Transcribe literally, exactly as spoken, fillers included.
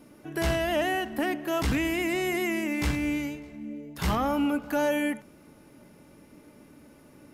थे कभी थाम कर